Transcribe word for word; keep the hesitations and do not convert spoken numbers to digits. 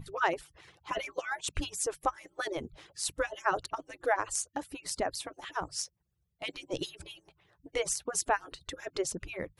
wife had a large piece of fine linen spread out on the grass a few steps from the house, and in the evening this was found to have disappeared.